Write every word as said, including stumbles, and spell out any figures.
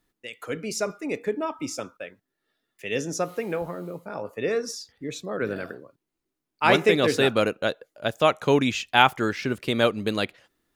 It could be something. It could not be something. If it isn't something, no harm, no foul. If it is, you're smarter yeah. than everyone. One I thing I'll say not. about it, I, I thought Cody sh- after should have came out and been like,